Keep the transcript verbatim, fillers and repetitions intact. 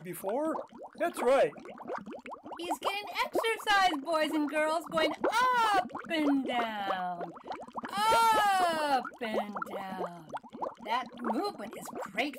before? That's right. He's getting exercise, boys and girls, going up and down, up and down. That movement is great